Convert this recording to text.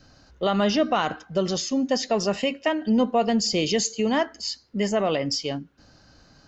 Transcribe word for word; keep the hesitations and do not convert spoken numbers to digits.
La major part dels assumptes que els afecten no poden ser gestionats des de València.